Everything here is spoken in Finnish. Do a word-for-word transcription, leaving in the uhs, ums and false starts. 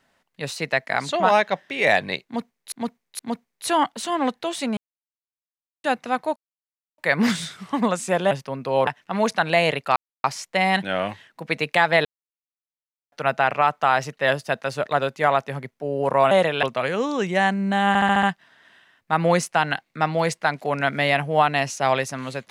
jos sitäkään. Se on mä, aika pieni. Mutta mut, mut, se, on, se on ollut tosi niin syöttävä kokemus olla siellä. Se tuntuu. Mä muistan leirikasteen, Joo. kun piti kävellä jotain rataa ja sitten jos sä laitat jalat johonkin puuroon. Leirillä oli uh, jännää. Mä muistan, mä muistan, kun meidän huoneessa oli semmoiset